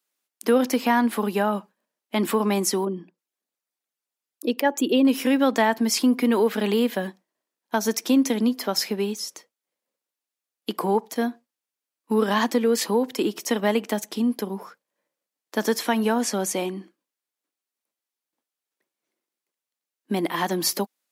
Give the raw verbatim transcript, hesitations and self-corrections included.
door te gaan voor jou en voor mijn zoon. Ik had die ene gruweldaad misschien kunnen overleven, als het kind er niet was geweest. Ik hoopte, hoe radeloos hoopte ik terwijl ik dat kind droeg, dat het van jou zou zijn. Mijn adem stokte